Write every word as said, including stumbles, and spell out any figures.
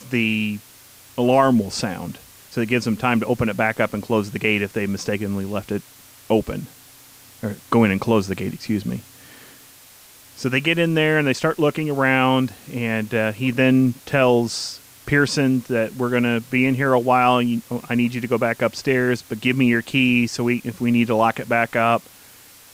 the alarm will sound. So it gives them time to open it back up and close the gate if they mistakenly left it open. Or go in and close the gate, excuse me. So they get in there and they start looking around, and uh, he then tells Pearson that we're going to be in here a while, and you, I need you to go back upstairs, but give me your key so we if we need to lock it back up.